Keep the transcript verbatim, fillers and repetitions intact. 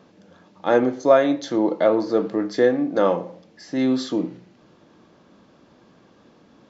I am flying to Azerbaijan now See you soon